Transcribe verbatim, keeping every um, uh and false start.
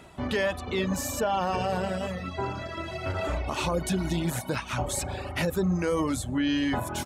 Get inside. Hard to leave the house. Heaven knows we've